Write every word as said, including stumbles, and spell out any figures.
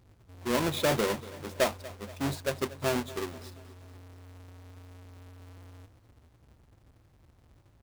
The only shadow was that of a few scattered pine trees.